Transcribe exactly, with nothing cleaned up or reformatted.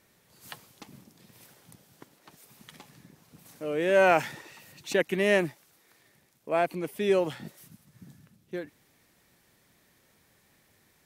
Oh yeah, checking in, live from the field here.